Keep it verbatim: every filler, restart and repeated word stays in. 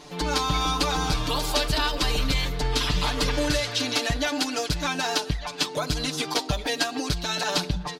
Anubule chini na nyamulo tala. Wanu nifiko kambe na mutala.